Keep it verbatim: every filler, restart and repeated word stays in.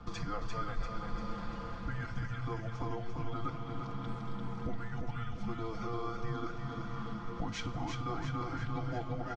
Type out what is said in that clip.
天天من يهده الله فلا مضل له ومن يضلل فلا هادي له واشهد ان لا اله الا الله